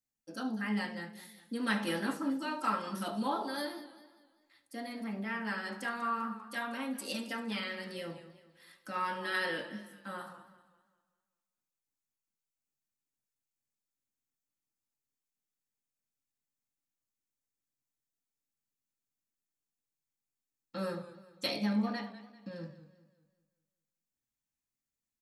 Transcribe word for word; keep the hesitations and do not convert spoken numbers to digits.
Có một hai lần à, nhưng mà kiểu nó không có còn hợp mốt nữa, cho nên thành ra là cho cho mấy anh chị em trong nhà là nhiều. Còn à, ờ, ừ, chạy theo mốt đấy. Ừ.